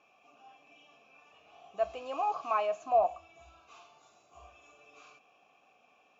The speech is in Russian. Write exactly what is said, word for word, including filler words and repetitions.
Да ты не мог, Майя Смок?